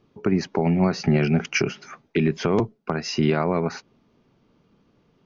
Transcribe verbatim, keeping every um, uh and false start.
преисполнилось нежных чувств, и лицо просияло восторгом.